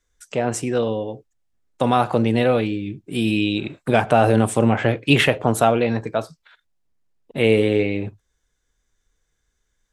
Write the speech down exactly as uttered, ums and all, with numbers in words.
que han sido tomadas con dinero y, y gastadas de una forma re- irresponsable en este caso. Eh,